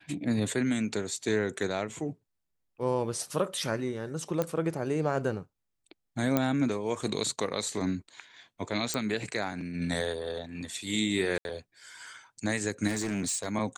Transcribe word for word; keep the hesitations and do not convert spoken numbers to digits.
يعني فيلم انترستيلر كده، عارفه؟ اه بس اتفرجتش عليه، يعني الناس كلها اتفرجت عليه ما عدا انا. ايوه يا عم، ده هو واخد اوسكار اصلا. وكان اصلا بيحكي عن آه، ان في آه، نيزك نازل من السماء،